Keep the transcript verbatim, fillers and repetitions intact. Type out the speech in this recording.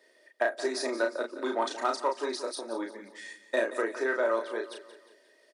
Uh, policing that uh, we want to transport police. That's something we've been uh, very clear about all through